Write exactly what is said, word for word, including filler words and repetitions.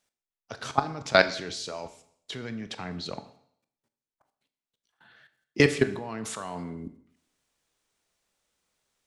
acclimatize yourself to the new time zone. If you're going from